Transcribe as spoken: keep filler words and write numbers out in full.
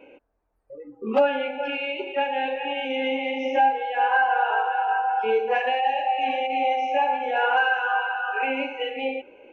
वही की तरफी सरिया की तरफी सरिया रीत भी